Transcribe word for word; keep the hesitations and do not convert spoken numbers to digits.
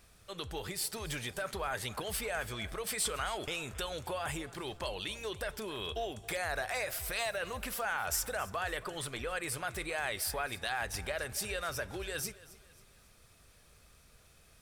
Por estúdio de tatuagem confiável e profissional? Então corre pro Paulinho Tatu. O cara é fera no que faz. Trabalha com os melhores materiais, qualidade, garantia nas agulhas e